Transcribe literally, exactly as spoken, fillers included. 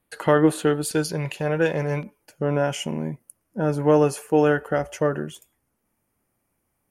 Cargo services in Canada and internationally, as well as full aircraft charters.